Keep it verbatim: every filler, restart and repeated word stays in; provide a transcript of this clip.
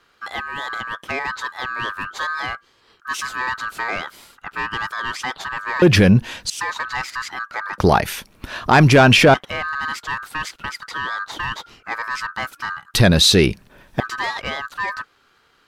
Online and records and handwritings in there. This is Religion for Life, a program of intersection of religion, social justice, and public life. I'm John Shuck, I'm the minister at First Presbyterian Church of Elizabethton, Tennessee. And today I am thrilled to